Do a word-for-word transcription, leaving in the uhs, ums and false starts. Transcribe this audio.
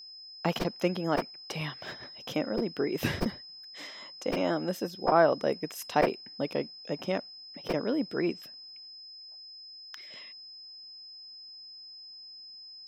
I kept thinking, like, damn, I can't really breathe. Damn, this is wild. Like, it's tight. Like, I, I can't, I can't really breathe.